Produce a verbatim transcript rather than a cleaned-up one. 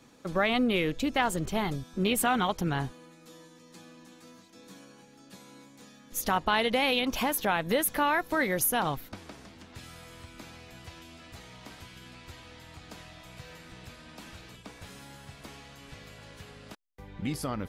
A brand new two thousand ten Nissan Altima. Stop by today and test drive this car for yourself. Nissan